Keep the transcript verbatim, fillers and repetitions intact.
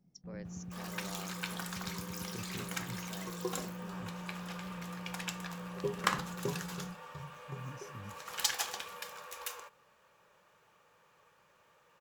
sports catalog website.